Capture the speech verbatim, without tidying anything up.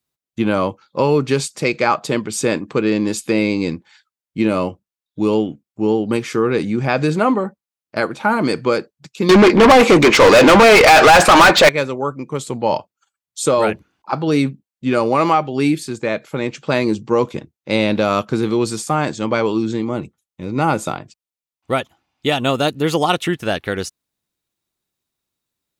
you know, oh, just take out ten percent and put it in this thing. And, you know, we'll, we'll make sure that you have this number at retirement. But can you make, nobody can control that. Nobody at last time I checked has a working crystal ball. So right. I believe, you know, one of my beliefs is that financial planning is broken. And uh, because if it was a science, nobody would lose any money. And it's not a science. Right. Yeah, no, that there's a lot of truth to that, Curtis.